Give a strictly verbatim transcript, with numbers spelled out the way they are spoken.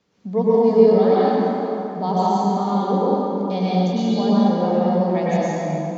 Brookville Drive, Boston Harbor, and T one Oriole Crescent.